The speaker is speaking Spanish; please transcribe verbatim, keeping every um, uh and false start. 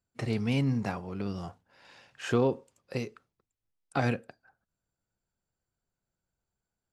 Tremenda, boludo. Yo, eh, a ver,